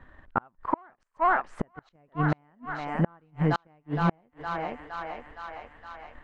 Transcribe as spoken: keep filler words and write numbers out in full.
Of course, of course, said the Shaggy Man, nodding his shaggy head.